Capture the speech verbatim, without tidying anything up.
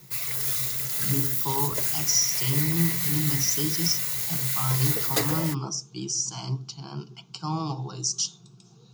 Before exchanging any messages, a bind command must be sent and acknowledged.